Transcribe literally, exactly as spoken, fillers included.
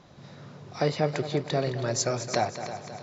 I have to keep telling myself that.